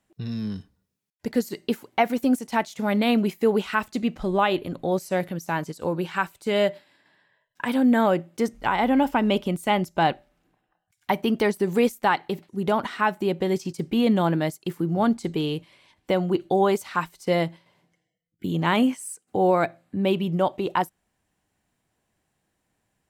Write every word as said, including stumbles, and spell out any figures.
Mm. Because if everything's attached to our name, we feel we have to be polite in all circumstances, or we have to, I don't know, just, I don't know if I'm making sense, but I think there's the risk that if we don't have the ability to be anonymous, if we want to be, then we always have to be nice, or maybe not be as